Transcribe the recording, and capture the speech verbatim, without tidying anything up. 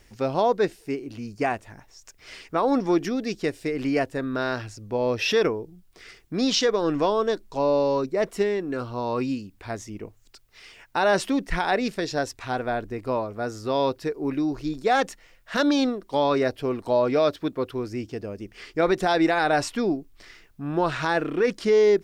وهاب فعلیت هست و اون وجودی که فعلیت محض باشه رو میشه به عنوان غایت نهایی پذیرفت. ارسطو تعریفش از پروردگار و ذات الوهیت همین غایت الغایات بود با توضیحی که دادیم، یا به تعبیر ارسطو محرک